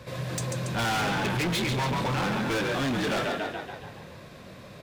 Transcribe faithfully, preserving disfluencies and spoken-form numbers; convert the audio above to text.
Uh, Da Vinci's one point oh, but I ended up